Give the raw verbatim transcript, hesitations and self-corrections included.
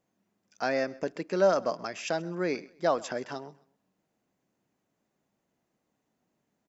I am particular about my Shan Rui Yao Cai Tang.